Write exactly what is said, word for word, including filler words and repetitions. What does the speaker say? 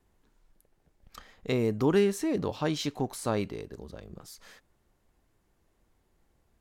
えー、奴隷制度廃止国際デーでございます。